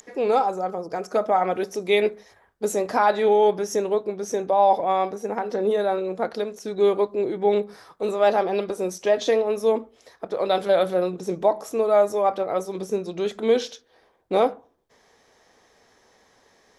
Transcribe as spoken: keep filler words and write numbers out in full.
Ne? Also einfach so ganz Körper einmal durchzugehen. Bisschen Cardio, bisschen Rücken, bisschen Bauch, äh, bisschen Hanteln hier, dann ein paar Klimmzüge, Rückenübungen und so weiter. Am Ende ein bisschen Stretching und so. Habt ihr, und dann vielleicht, vielleicht ein bisschen Boxen oder so. Habt dann alles so ein bisschen so durchgemischt. Ne?